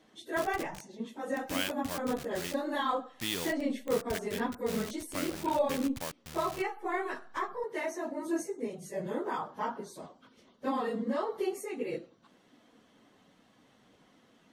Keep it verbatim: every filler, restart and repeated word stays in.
de trabalhar. Se a gente fazer a pista na forma tradicional, se a gente for fazer na forma de silicone, qualquer forma, acontece alguns acidentes. É normal, tá, pessoal? Então, olha, não tem segredo.